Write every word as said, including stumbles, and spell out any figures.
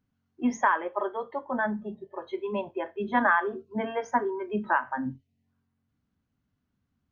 Il sale è prodotto con antichi procedimenti artigianali nelle saline di Trapani.